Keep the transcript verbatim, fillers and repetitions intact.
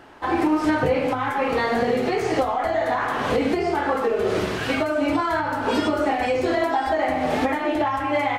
ಫ್ರೂಟ್ಸ್ನ break ಮಾಡಬೇಡಿ. ನಾನು request order ಅಲ್ಲ, ರಿಕ್ವೆಸ್ಟ್ ಮಾಡ್ಕೊತಿರೋದು. ಬಿಕಾಸ್ ನಿಮ್ಮ ಇದಕ್ಕೋಸ್ಕರ ಎಷ್ಟು ಜನ ಬರ್ತಾರೆ ಮೇಡಮ್ ಈಗ ಆಗಿದೆ